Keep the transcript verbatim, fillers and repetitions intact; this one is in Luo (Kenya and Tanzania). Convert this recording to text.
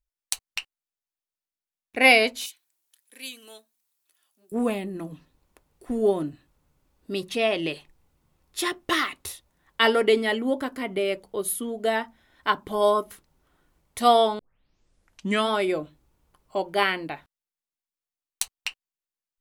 rech, ring'o, gweno, kuon, michele, chapat, alode nyaluo kaka dek, osuga, apoth, tong', nyoyo, oganda.